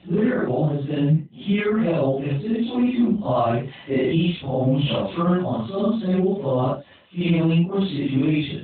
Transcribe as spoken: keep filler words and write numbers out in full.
The variable has been here held essentially to imply that each poem shall turn on some single thought, feeling, or situation.